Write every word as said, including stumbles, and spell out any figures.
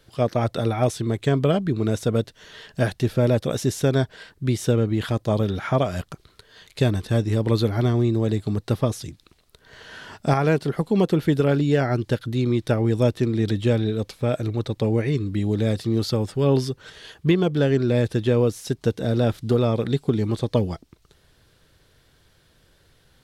مقاطعة العاصمة كامبرا بمناسبة احتفالات رأس السنة بسبب خطر الحرائق. كانت هذه أبرز العناوين وليكم التفاصيل. أعلنت الحكومة الفيدرالية عن تقديم تعويضات لرجال الإطفاء المتطوعين بولاية نيو ساوث ويلز بمبلغ لا يتجاوز ستة آلاف دولار لكل متطوع.